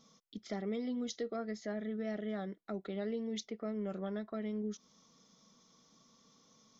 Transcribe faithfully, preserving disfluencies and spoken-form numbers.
Hitzarmen linguistikoak ezarri beharrean, aukera linguistikoak norbanakoaren gustuko egoera berezia du.